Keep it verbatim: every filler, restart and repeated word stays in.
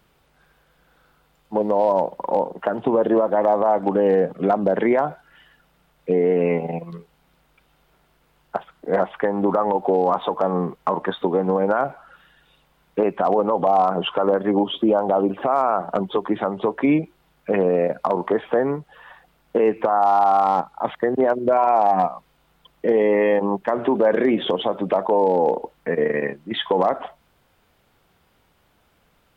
Bueno, o, kantzu berri bakara da gure lan berria. E, az, azken Durangoko azokan aurkeztu genuena. Eta, bueno, ba, Euskal Herri guztian gabiltza, antzoki-antzoki, e, aurkezten. Eta azkenean da e, kantu berriz osatutako e, disko bat.